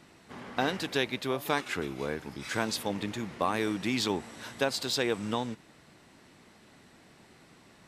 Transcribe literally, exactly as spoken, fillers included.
And to take it to a factory where it will be transformed into biodiesel. That's to say of non